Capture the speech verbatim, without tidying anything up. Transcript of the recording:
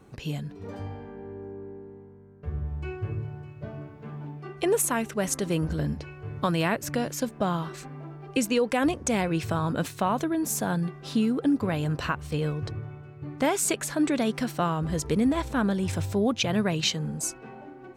Champion. In the southwest of England, on the outskirts of Bath, is the organic dairy farm of father and son Hugh and Graham Patfield. Their six hundred acre farm has been in their family for four generations.